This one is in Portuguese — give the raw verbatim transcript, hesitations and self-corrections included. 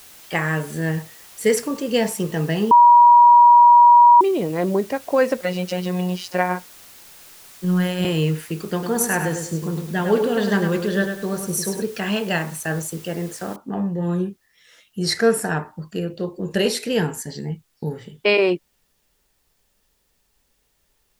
Casa. Vocês contigo é assim também? Menina, é muita coisa pra gente administrar. Não é? Eu fico tão cansada assim, quando dá oito horas da noite eu já estou assim sobrecarregada, sabe? Assim, querendo só tomar um banho e descansar, porque eu tô com três crianças, né? Hoje. Ei,